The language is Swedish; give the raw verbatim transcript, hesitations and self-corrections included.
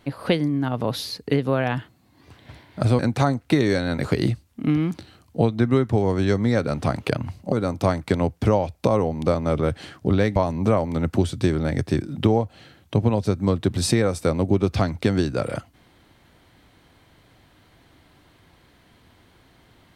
energin av oss i våra... Alltså en tanke är ju en energi. Mm. Och det beror ju på vad vi gör med den tanken. Och den tanken och pratar om den eller och lägger på andra om den är positiv eller negativ. Då, då på något sätt multipliceras den och går då tanken vidare.